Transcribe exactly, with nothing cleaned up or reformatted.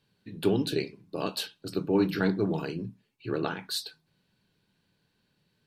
Daunting, but, as the boy drank the wine, he relaxed.